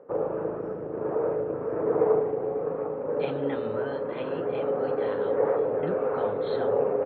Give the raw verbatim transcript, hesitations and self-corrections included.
Em nằm mơ thấy em với Thảo lúc còn sống.